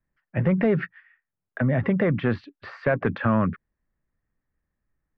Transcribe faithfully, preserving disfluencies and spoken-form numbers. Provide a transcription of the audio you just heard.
I think they've, I mean, I think they've just set the tone